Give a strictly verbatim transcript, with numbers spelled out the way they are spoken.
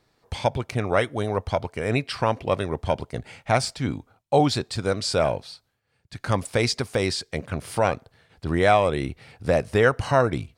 Republican, right-wing Republican, any Trump-loving Republican has to, owes it to themselves to come face-to-face and confront the reality that their party